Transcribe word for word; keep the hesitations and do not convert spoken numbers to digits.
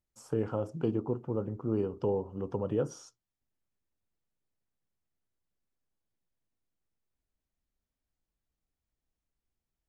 cejas, vello corporal incluido, todo. ¿Lo tomarías?